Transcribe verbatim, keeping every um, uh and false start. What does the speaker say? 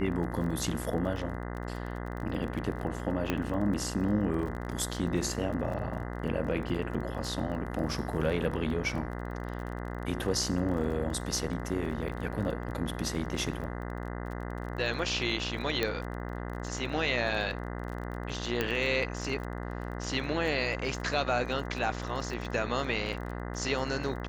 Et bon, comme aussi le fromage, hein. On est réputé pour le fromage et le vin, mais sinon, euh, pour ce qui est dessert, bah, il y a la baguette, le croissant, le pain au chocolat et la brioche. Hein. Et toi, sinon, euh, en spécialité, il y, y a quoi comme spécialité chez toi? euh, Moi, chez, chez moi, il y a, c'est moins, euh, je dirais, c'est, c'est moins extravagant que la France, évidemment, mais c'est, on a nos,